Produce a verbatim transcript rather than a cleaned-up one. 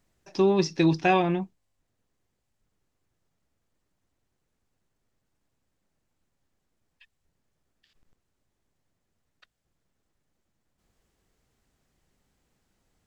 tú si te gustaba o no.